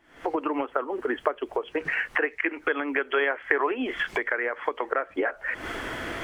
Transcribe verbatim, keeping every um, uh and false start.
făcut drumul ăsta lung prin spațiul cosmic, trecând pe lângă doi asteroizi pe care i-a fotografiat.